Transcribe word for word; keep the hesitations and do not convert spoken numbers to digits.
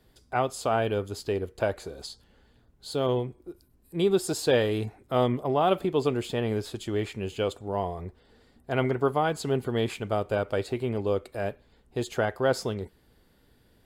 outside of the state of Texas. So, needless to say, um, a lot of people's understanding of this situation is just wrong, and I'm going to provide some information about that by taking a look at his track wrestling.